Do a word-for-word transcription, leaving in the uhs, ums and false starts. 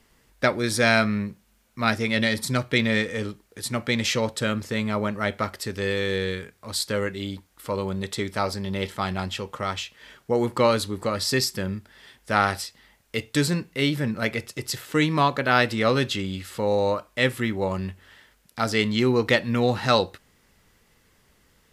that was um, my thing, and it's not been a, a it's not been a short term thing. I went right back to the austerity following the two thousand eight financial crash. What we've got is we've got a system that it doesn't even like it, it's a free market ideology for everyone, as in you will get no help.